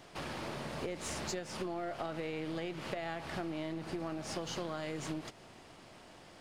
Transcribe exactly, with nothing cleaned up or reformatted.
It's just more of a laid back, come in if you want to socialize and